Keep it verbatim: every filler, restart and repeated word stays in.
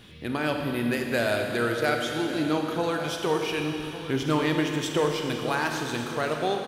In my opinion, they, the, there is absolutely no color distortion. There's no image distortion. The glass is incredible.